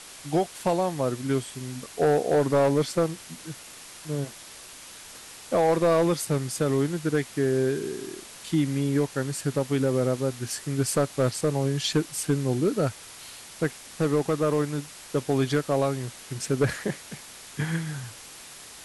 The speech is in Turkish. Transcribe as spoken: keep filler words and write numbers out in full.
G O G falan var biliyorsun. O orada alırsan ne? Ya orada alırsan misal oyunu direkt e, kimi yok hani setup'ıyla beraber diskinde saklarsan oyun senin oluyor da bak, tabii o kadar oyunu depolayacak alan yok kimsede.